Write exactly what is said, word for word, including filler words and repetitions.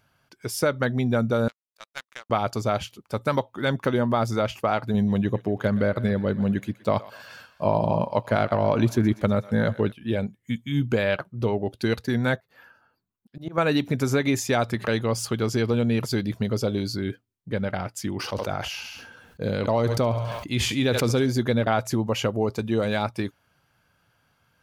szebb meg minden, de nem kell változást, tehát nem, nem kell olyan változást várni, mint mondjuk a Pókembernél, vagy mondjuk itt a, a, akár a Little Big Planetnél, hogy ilyen über dolgok történnek. Nyilván egyébként az egész játékra igaz, hogy azért nagyon érződik még az előző generációs hatás rajta, és illetve az előző generációban se volt egy olyan játék,